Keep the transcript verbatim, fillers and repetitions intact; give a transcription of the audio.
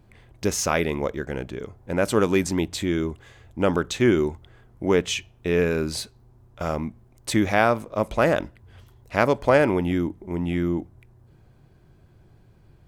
deciding what you're going to do. And that sort of leads me to number two, which is um, to have a plan. Have a plan when you when you